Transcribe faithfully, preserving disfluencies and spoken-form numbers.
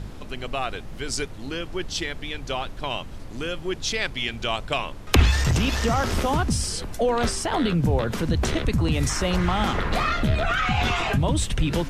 Something about it. Visit live with champion dot com. live with champion dot com. Deep dark thoughts or a sounding board for the typically insane mom? Most people